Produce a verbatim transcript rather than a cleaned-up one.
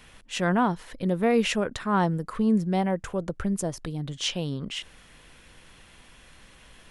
Sure enough, in a very short time, the queen's manner toward the princess began to change.